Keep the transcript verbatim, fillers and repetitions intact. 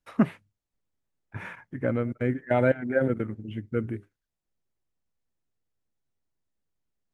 كان هيجي عليا جامد البروجكتات دي.